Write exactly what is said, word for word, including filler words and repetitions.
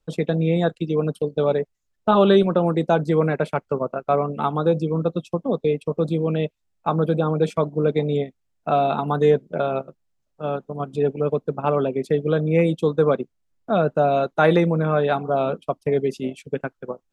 সেটা নিয়েই আর কি জীবনে চলতে পারে, তাহলেই মোটামুটি তার জীবনে একটা সার্থকতা। কারণ আমাদের জীবনটা তো ছোট, তো এই ছোট জীবনে আমরা যদি আমাদের শখগুলোকে নিয়ে আহ আমাদের আহ আহ, তোমার যেগুলো করতে ভালো লাগে সেইগুলো নিয়েই চলতে পারি, আহ, তা তাইলেই মনে হয় আমরা সব থেকে বেশি সুখে থাকতে পারবো।